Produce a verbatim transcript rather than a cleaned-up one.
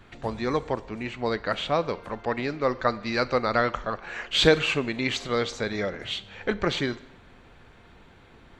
Respondió el oportunismo de Casado, proponiendo al candidato naranja ser su ministro de Exteriores. El presidente